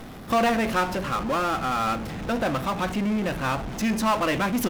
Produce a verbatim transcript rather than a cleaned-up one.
ข้อแรกนะครับจะถามว่าตั้งแต่มาเข้าพักที่นี่นะครับชื่นชอบอะไรมากที่สุด